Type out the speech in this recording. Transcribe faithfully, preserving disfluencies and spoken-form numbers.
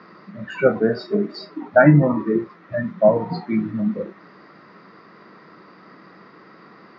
Extra base hits, time on base, and power speed numbers.